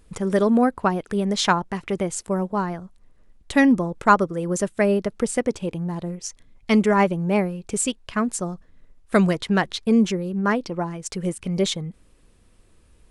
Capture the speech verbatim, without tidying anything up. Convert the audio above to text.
a little more quietly in the shop after this for a while. Turnbull probably was afraid of precipitating matters and driving Mary to seek counsel, from which much injury might arise to his condition.